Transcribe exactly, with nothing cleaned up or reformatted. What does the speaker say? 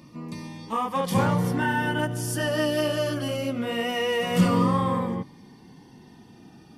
Of our twelfth man at silly middle.